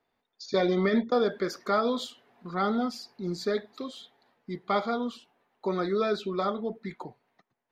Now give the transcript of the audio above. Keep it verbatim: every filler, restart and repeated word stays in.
Se alimenta de pescados, ranas, insectos y pájaros con ayuda de su largo pico.